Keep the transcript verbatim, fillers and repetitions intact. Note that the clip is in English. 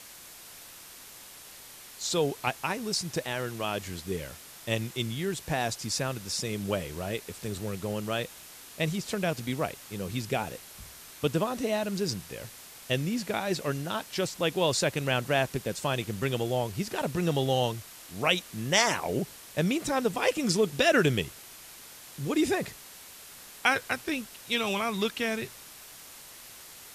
So I, I listened to Aaron Rodgers there, and in years past, he sounded the same way, right, if things weren't going right. And he's turned out to be right. You know, he's got it. But Davante Adams isn't there. And these guys are not just like, well, a second-round draft pick, that's fine, he can bring them along. He's got to bring them along right now. And meantime, the Vikings look better to me. What do you think? I, I think, you know, when I look at it,